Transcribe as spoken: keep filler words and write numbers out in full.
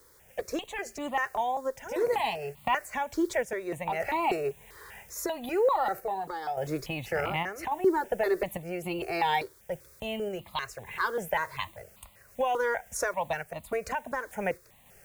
Teachers do that all the time. Do they? That's how teachers are using it. Okay. So you are a former biology teacher. I am. Tell me about the benefits of using A I like in the classroom. How does that happen? Well, there are several benefits. When you talk about it from a